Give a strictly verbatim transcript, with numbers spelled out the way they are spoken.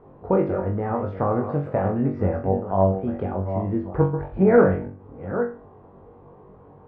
quasar. And now astronomers have found an example of a galaxy that is preparing